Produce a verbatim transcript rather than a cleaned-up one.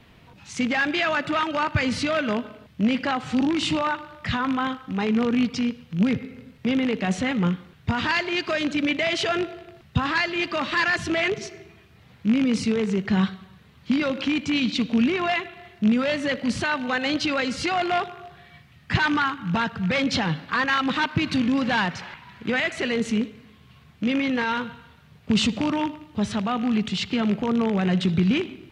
Sijaambia watu wangu hapa Isiolo, nikafurushwa kama minority whip. Mimi nikasema, pahali iko intimidation, pahali iko harassment, mimi siwezi kaa. Hiyo kiti ichukuliwe, niweze kuserve wananchi wa Isiolo kama backbencher, and I'm happy to do that. Your Excellency, mimi na kushukuru kwa sababu ulitushikia mkono wana Jubilee.